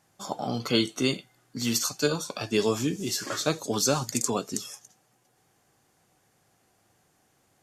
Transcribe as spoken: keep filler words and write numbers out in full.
En qualité d'illustrateur à des revues et se consacre aux arts décoratifs.